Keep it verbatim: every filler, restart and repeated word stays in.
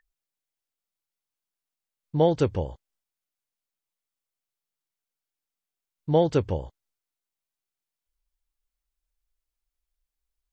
Multiple. Multiple.